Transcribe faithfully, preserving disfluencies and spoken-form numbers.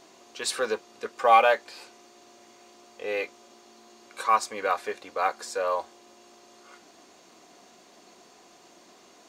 just for the, the product, it cost me about fifty bucks, so